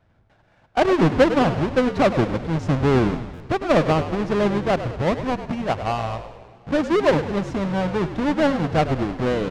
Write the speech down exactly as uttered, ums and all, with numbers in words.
အဲ့ဒီလိုဒုက္ခဝိတု၆ကိုမပြင်ဆင်ဘူးတမတော်သားကိုယ်စလဲကြီးကသဘောထားပြီးတာဟာဖွဲ့စည်းပုံပြင်ဆင်နိုင်ဖို့ကြိုးပမ်းနေကြတဲ့အတွက်